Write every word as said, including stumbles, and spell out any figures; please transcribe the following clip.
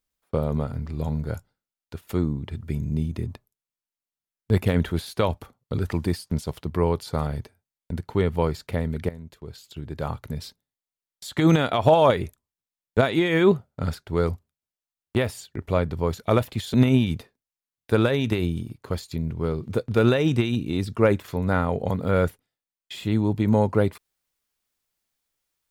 firmer and longer. The food had been needed. They came to a stop a little distance off the broadside, and the queer voice came again to us through the darkness. "Schooner ahoy! That you?" asked Will. "Yes," replied the voice. "I left you some need." "The lady," questioned Will. The, the lady is grateful now on earth. She will be more grateful